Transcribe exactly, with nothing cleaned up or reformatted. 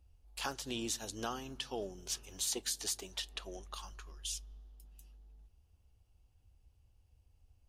Cantonese has nine tones in six distinct tone contours.